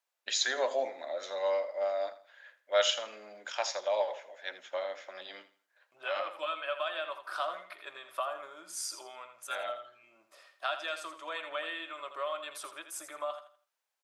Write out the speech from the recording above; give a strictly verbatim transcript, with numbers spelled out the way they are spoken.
Ich sehe warum. Also äh, war schon ein krasser Lauf auf jeden Fall von ihm. Ja, vor allem, er war ja noch krank in den Finals und ähm, ja. da hat ja so Dwayne Wade und LeBron, die haben so Witze gemacht,